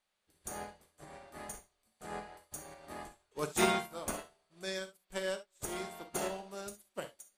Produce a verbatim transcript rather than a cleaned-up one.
Well, she's a man's pet, she's a woman's friend.